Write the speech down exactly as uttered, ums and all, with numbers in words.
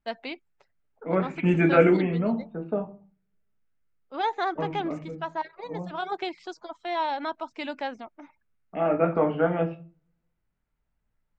tapé. Je Ouais, c'est pensais une que idée c'était aussi une d'Halloween, bonne non? idée. C'est ça? Ouais, c'est un peu Ouais, comme ce qui se passe à Halloween, mais c'est ouais. vraiment quelque chose qu'on fait à n'importe quelle occasion. Ah, d'accord, je vais mettre.